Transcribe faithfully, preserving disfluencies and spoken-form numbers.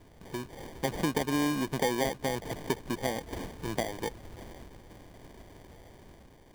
S C W, you can go right down to fifty hertz in bandwidth.